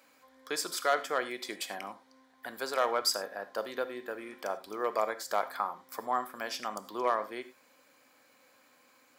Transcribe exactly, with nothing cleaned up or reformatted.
Please subscribe to our YouTube channel and visit our website at w w w dot blue robotics dot com for more information on the Blue R O V